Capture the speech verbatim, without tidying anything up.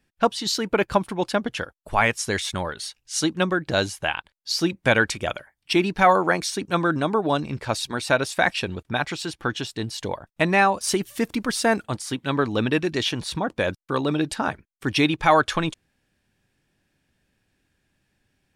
Helps you sleep at a comfortable temperature, quiets their snores. Sleep Number does that. Sleep better together. J D Power ranks Sleep Number number one in customer satisfaction with mattresses purchased in-store. And now, save fifty percent on Sleep Number limited edition smart beds for a limited time. For J D Power twenty